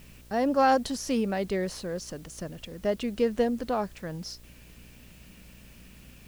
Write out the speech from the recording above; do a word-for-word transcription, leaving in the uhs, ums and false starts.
"I am glad to see, my dear sir," said the senator, "that you give them the doctrines."